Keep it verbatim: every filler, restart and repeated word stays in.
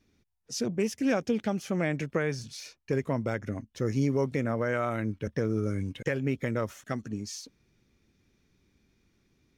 So basically, Atul comes from an enterprise telecom background. So he worked in Avaya and Tel and Telme kind of companies.